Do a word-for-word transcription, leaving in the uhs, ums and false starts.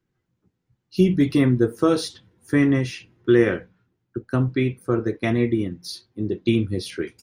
He became the first Finnish player to compete for the Canadiens in team history.